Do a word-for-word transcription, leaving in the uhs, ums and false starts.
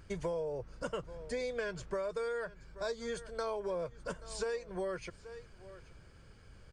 evil demons, brother. I used to know uh, Satan worship.